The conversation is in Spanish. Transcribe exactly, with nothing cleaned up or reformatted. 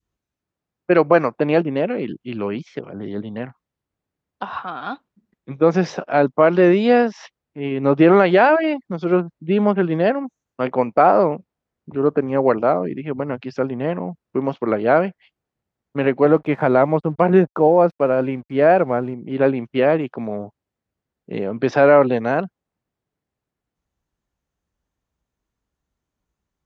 Pero bueno, tenía el dinero y y lo hice, ¿vale? Y el dinero. Ajá. Entonces, al par de días, eh, nos dieron la llave, nosotros dimos el dinero al contado. Yo lo tenía guardado y dije, bueno, aquí está el dinero. Fuimos por la llave. Me recuerdo que jalamos un par de escobas para limpiar, ¿va? Lim- ir a limpiar y como eh, empezar a ordenar.